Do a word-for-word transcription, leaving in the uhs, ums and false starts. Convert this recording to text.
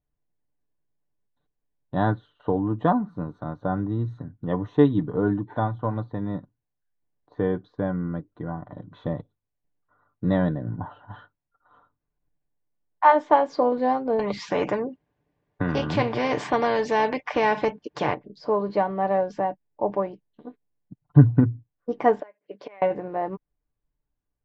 Yani solucansın sen, sen değilsin. Ya bu şey gibi, öldükten sonra seni sevip sevmemek gibi bir şey. Ne önemi var? Ben sen solucana dönüşseydim ilk Hmm. önce sana özel bir kıyafet dikerdim. Solucanlara özel o boyut. Bir kazak dikerdim ben.